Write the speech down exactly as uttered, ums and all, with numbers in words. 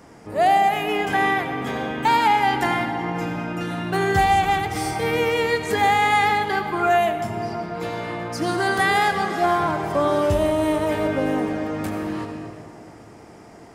Amen, amen. Blessings and a praise to the Lamb of God forever.